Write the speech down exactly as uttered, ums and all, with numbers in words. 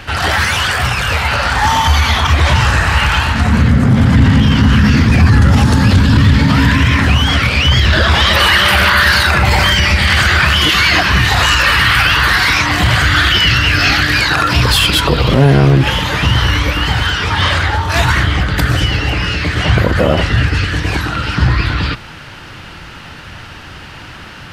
Let's just go around. Oh god.